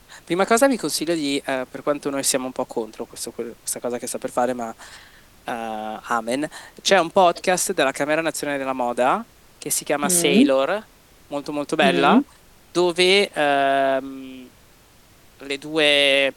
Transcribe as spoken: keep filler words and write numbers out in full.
Prima cosa vi consiglio di, ehm, per quanto noi siamo un po' contro questo que questa cosa che sta per fare, ma, ehm, amen, c'è un podcast della Camera Nazionale della Moda che si chiama Mh. Sailor, molto molto bella, Mh. dove, ehm, le due